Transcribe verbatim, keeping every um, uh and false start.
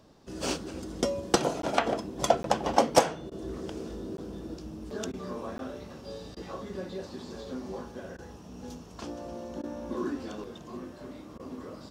Digestive system work better.